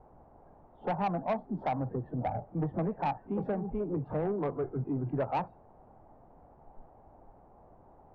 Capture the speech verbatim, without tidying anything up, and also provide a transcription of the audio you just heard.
så har man også den samme effekt som dig. Hvis man ikke har... Det er sådan, det min træning, hvor jeg vil give dig ret.